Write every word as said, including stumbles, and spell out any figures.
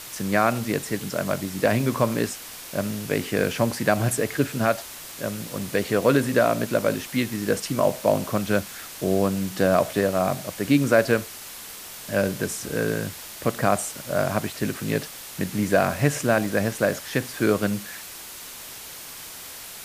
siebzehn Jahren. Sie erzählt uns einmal, wie sie da hingekommen ist, ähm, welche Chance sie damals ergriffen hat ähm, und welche Rolle sie da mittlerweile spielt, wie sie das Team aufbauen konnte. Und äh, auf der, auf der Gegenseite äh, des äh, Podcasts äh, habe ich telefoniert mit Lisa Hessler. Lisa Hessler ist Geschäftsführerin